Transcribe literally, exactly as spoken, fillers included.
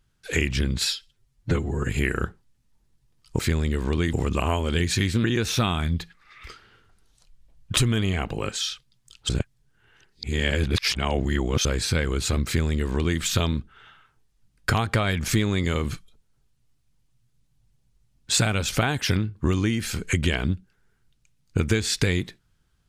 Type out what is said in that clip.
agents that were here, a feeling of relief over the holiday season, reassigned to Minneapolis. Yeah, now we was, I say, with some feeling of relief, some cockeyed feeling of satisfaction, relief again, that this state